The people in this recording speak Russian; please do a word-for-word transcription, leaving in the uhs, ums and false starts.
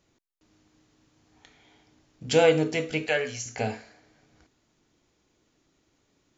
джой ну ты приколистка